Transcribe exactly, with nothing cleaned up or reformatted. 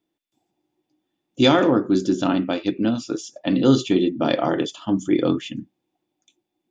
The artwork was designed by Hipgnosis and illustrated by artist Humphrey Ocean.